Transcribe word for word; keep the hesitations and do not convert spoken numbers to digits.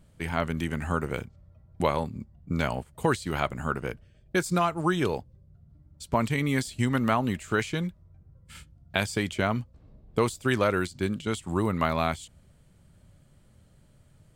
You haven't even heard of it. Well, no, of course you haven't heard of it. It's not real. Spontaneous human malnutrition? S H M? Those three letters didn't just ruin my last...